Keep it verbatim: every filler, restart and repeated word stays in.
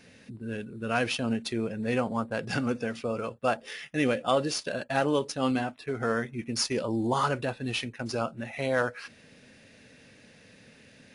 that, that I've shown it to, and they don't want that done with their photo. But anyway, I'll just uh, add a little tone map to her. You can see a lot of definition comes out in the hair.